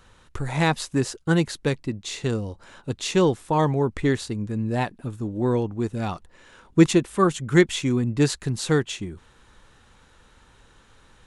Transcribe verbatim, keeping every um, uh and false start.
Perhaps this unexpected chill, a chill far more piercing than that of the world without, which at first grips you and disconcerts you,